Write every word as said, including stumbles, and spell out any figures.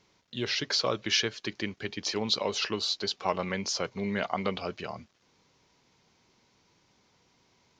Ihr Schicksal beschäftigt den Petitionsausschuss des Parlaments seit nunmehr anderthalb Jahren.